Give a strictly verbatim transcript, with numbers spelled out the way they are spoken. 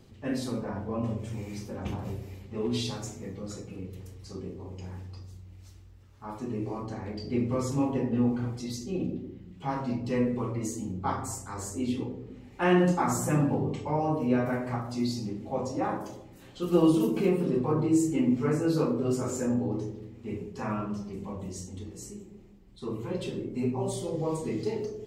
And so that one or two weeks that are married, they will shut the doors again till they all died. After they all died, they brought some of the male captives in, packed the dead bodies in bags as usual, and assembled all the other captives in the courtyard. So those who came for the bodies in presence of those assembled, they dumped the bodies into the sea. So virtually, they all saw what they did.